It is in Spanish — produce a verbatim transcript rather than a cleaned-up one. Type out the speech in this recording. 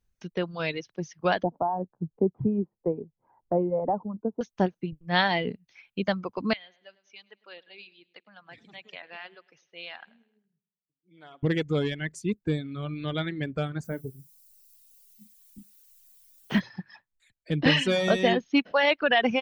tú te mueres, pues what the fuck, qué chiste. La idea era juntos hasta el final y tampoco me das la opción de poder revivirte con la máquina que haga lo que sea. No, porque todavía no existe, no, no la han inventado en esa época. Entonces... O sea, sí puede curar gente